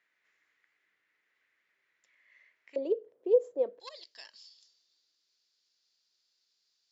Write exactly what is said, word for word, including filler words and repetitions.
клип песня полька